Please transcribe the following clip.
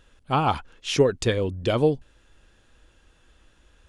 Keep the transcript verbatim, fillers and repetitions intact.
Ah, short-tailed devil!